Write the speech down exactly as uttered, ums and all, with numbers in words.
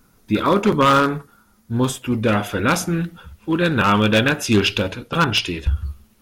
Die Autobahn musst du da verlassen, wo der Name deiner Zielstadt dran steht.